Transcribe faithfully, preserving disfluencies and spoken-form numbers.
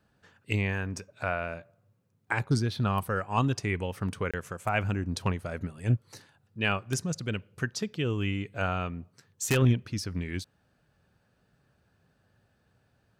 and uh, acquisition offer on the table from Twitter for five hundred twenty-five million dollars. Now, this must have been a particularly um, salient piece of news.